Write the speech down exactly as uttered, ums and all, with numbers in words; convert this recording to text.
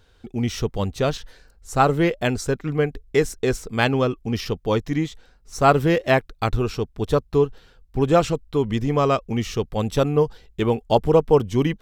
উনিশশো পঞ্চাশ, survey and settlement S S manual উনিশশো পঁয়ত্রিশ, সার্ভে অ্যাক্ট আঠারোশো পঁচাত্তর, প্রজাস্বত্ব বিধিমালা উনিশশো পঞ্চান্ন এবং অপরাপর জরিপ